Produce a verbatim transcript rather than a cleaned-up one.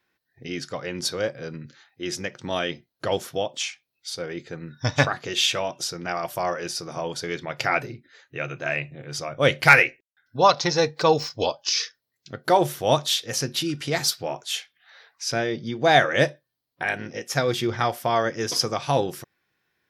He's got into it, and he's nicked my golf watch so he can track his shots and know how far it is to the hole. So he was my caddy the other day. It was like, oi, caddy. What is a golf watch? A golf watch? It's a G P S watch. So you wear it, and it tells you how far it is to the hole.